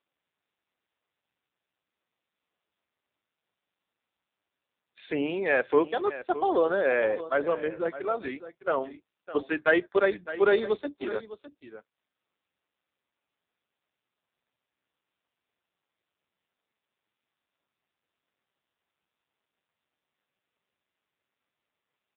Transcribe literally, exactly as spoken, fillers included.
Sim, é, foi o que a notícia é, falou, né? É, falou, mais ou é, menos aquilo ali. Não, então, você daí por aí, daí, por aí você tira. Por aí você tira.